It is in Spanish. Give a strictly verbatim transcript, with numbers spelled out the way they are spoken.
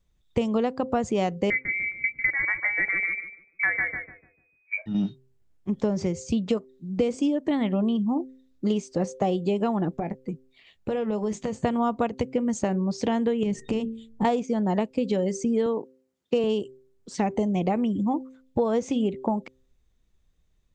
tengo la capacidad de... Mm. Entonces, si yo decido tener un hijo, listo, hasta ahí llega una parte. Pero luego está esta nueva parte que me están mostrando y es que adicional a que yo decido que, o sea, tener a mi hijo, puedo decidir con